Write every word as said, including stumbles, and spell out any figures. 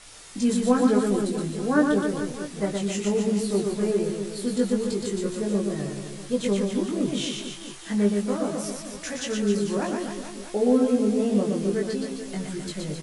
It is wonderful to you, wonderful that you should all be so brave, so devoted to your fellow man. Yet you're English, and I thought treachery is right, all in the name of liberty and fraternity.